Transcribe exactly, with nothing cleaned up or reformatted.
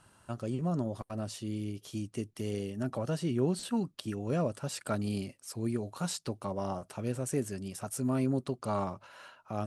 なんか今のお話聞いてて、なんか私、幼少期、親は確かにそういうお菓子とかは食べさせずに、さつまいもとか、あ